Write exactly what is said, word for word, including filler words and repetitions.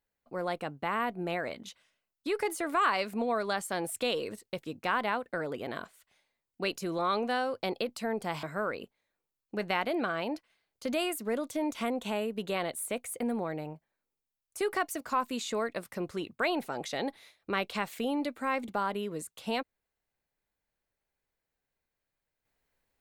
were like a bad marriage. You could survive more or less unscathed if you got out early enough. Wait too long, though, and it turned to hurry. With that in mind, today's Riddleton ten K began at six in the morning. Two cups of coffee short of complete brain function, my caffeine-deprived body was camp-